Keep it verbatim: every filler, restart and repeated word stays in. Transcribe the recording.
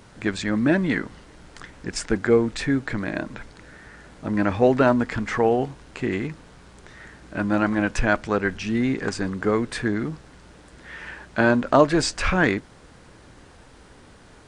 gives you a menu. It's the go to command. I'm going to hold down the control key, and then I'm going to tap letter G as in go to, and I'll just type